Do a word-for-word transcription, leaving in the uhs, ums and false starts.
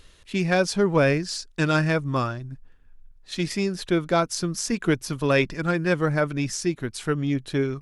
She has her ways, and I have mine. She seems to have got some secrets of late, and I never have any secrets from you two.